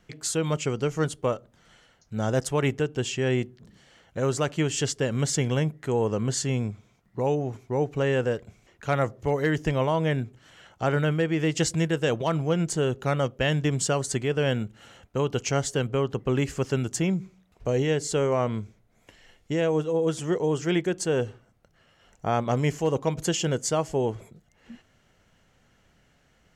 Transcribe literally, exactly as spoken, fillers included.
make so much of a difference, but no, nah, that's what he did this year. He, it was like he was just that missing link or the missing role role player that kind of brought everything along. And I don't know, maybe they just needed that one win to kind of band themselves together and build the trust and build the belief within the team. But yeah, so um, yeah, it was it was, re- it was really good to. Um, I mean, for the competition itself, or